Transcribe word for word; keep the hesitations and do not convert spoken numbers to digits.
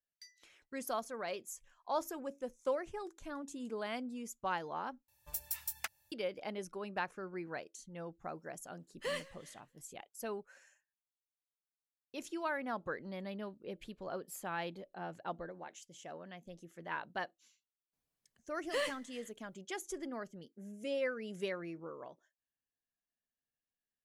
Bruce also writes, also with the Thorhild County land use bylaw and is going back for a rewrite. No progress on keeping the post office yet. So if you are an Albertan, and I know people outside of Alberta watch the show, and I thank you for that, but Thorhild County is a county just to the north of me. Very, very rural.